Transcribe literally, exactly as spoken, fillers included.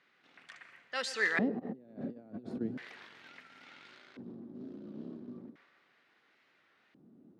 That was three, right? Yeah, yeah, there's three.